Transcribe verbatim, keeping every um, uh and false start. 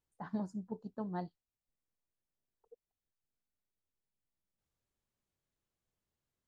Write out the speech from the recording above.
estamos un poquito mal.